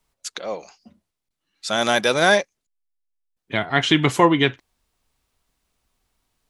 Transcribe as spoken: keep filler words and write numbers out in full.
Let's go. Silent Night, Deadly Night? Yeah, actually, before we get